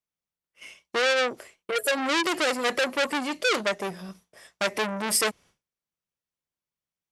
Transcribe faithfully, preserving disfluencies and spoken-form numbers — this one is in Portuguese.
Eu eu sou muita coisa, vai ter um pouco de tudo, vai ter vai ter bucha